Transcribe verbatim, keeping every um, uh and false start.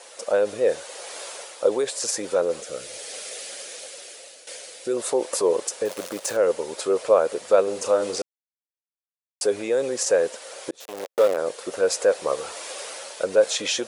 I am here. I wish to see Valentine. Villefort thought it would be terrible to reply that Valentine was, so he only said that she was going out with her stepmother, and that she should